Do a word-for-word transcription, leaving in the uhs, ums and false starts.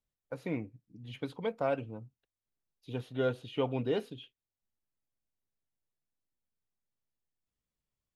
Assim, dispensa comentários, né? Você já se- assistiu algum desses?